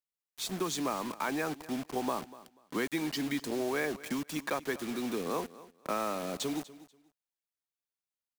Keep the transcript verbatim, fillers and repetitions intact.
신도시맘, 안양 군포맘, 웨딩 준비 동호회, 뷰티 카페 등등등 아, 전국